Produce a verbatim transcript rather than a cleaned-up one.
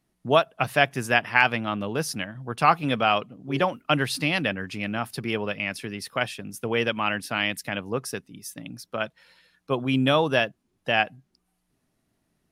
what effect is that having on the listener? We're talking about, we don't understand energy enough to be able to answer these questions the way that modern science kind of looks at these things. But, but we know that, that